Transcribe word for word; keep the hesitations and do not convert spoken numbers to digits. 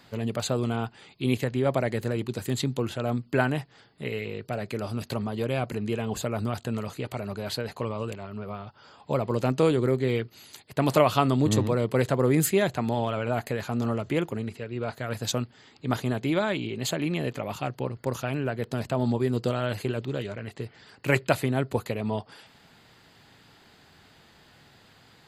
el año pasado una iniciativa para que desde la Diputación se impulsaran planes eh, para que los nuestros mayores aprendieran a usar las nuevas tecnologías para no quedarse descolgados de la nueva ola. Por lo tanto, yo creo que estamos trabajando mucho uh-huh. por, por esta provincia, estamos, la verdad es que dejándonos la piel con iniciativas que a veces son imaginativas, y en esa línea de trabajar por, por Jaén, en la que estamos moviendo toda la legislatura, y ahora en este recta final pues queremos